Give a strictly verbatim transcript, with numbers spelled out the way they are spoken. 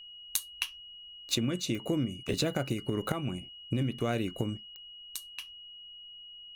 Kimwe ky'ikumi eky'akakiikuru kamwe n'emitwaro ikumi.